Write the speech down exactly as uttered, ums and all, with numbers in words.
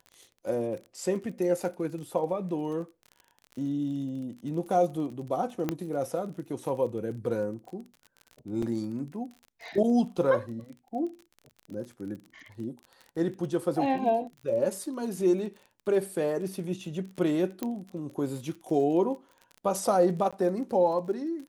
É, sempre tem essa coisa do Salvador. E, e no caso do, do Batman é muito engraçado porque o Salvador é branco, lindo, ultra rico, né? Tipo, ele é rico. Ele podia fazer o que ele Aham. quisesse, mas ele prefere se vestir de preto, com coisas de couro, pra sair batendo em pobre